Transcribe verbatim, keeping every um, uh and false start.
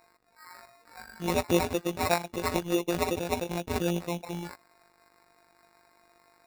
Una posta del campo seguiva queste affermazioni con comune